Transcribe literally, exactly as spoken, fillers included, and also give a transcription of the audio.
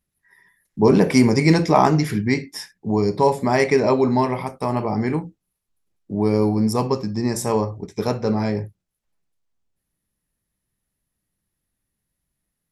بقول لك ايه، ما تيجي نطلع عندي في البيت وتقف معايا كده اول مرة حتى وانا بعمله و... ونظبط الدنيا سوا وتتغدى معايا.